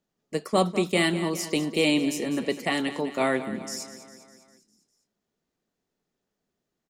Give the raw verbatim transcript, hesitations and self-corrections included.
The club began hosting games in the Botanical Gardens.